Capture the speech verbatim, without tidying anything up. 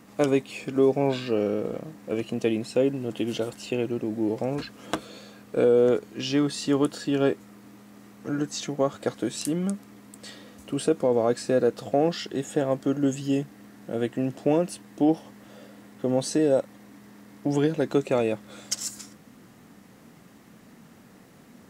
avec l'orange euh, avec Intel Inside. Notez que j'ai retiré le logo orange. Euh, j'ai aussi retiré le tiroir carte SIM. Tout ça pour avoir accès à la tranche et faire un peu de levier avec une pointe pour commencer à ouvrir la coque arrière.